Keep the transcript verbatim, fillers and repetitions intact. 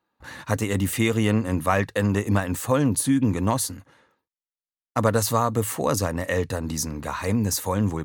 hatte er die Ferien in Waldende immer in vollen Zügen genossen. Aber das war bevor seine Eltern diesen geheimnisvollen, wohl